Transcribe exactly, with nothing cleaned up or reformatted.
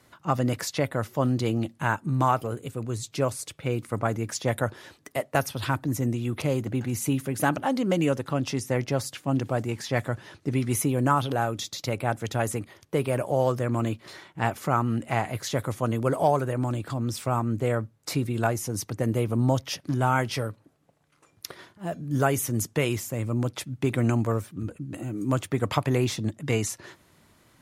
of an Exchequer funding uh, model if it was just paid for by the Exchequer. Uh, that's what happens in the U K, the B B C, for example, and in many other countries. They're just funded by the Exchequer. The B B C are not allowed to take advertising. They get all their money uh, from uh, Exchequer funding. Well, all of their money comes from their T V licence, but then they have a much larger Uh, licence base. They have a much bigger number of, uh, much bigger population base